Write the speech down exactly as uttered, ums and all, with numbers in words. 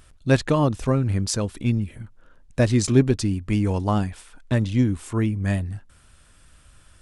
Let God throne himself in you, that his liberty be your life, and you free men.